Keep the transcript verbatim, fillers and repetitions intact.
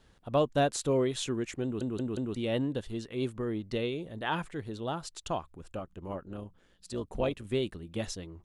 About that story, Sir Richmond was at the end of his Avebury day, and after his last talk with Doctor Martineau, still quite vaguely guessing.